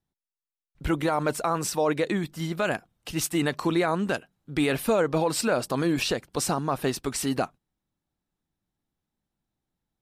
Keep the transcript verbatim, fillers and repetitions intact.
Programmets ansvariga utgivare, Kristina Colliander, ber förbehållslöst om ursäkt på samma Facebook-sida.